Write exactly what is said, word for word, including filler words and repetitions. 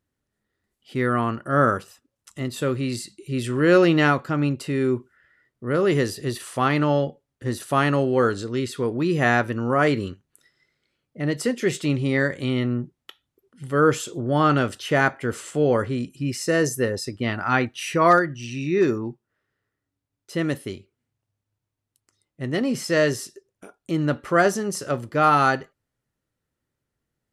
here on earth. And so he's he's really now coming to really his his final his final words, at least what we have in writing. And it's interesting here in verse one of chapter four, he he says this again, I charge you, Timothy. And then he says, in the presence of God